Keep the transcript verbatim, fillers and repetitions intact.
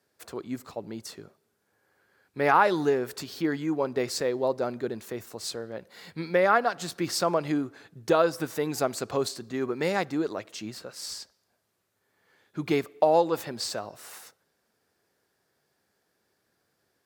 to what you've called me to. May I live to hear you one day say, well done, good and faithful servant. May I not just be someone who does the things I'm supposed to do, but may I do it like Jesus, who gave all of himself